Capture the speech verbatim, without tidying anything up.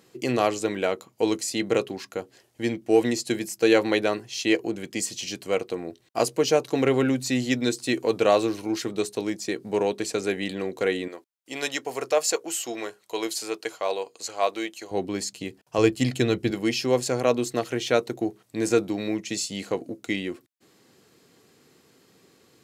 І наш земляк Олексій Братушка. Він повністю відстояв Майдан ще у дві тисячі четвертому. А з початком Революції Гідності одразу ж рушив до столиці боротися за вільну Україну. Іноді повертався у Суми, коли все затихало, згадують його близькі. Але тільки-но підвищувався градус на Хрещатику, не задумуючись, їхав у Київ.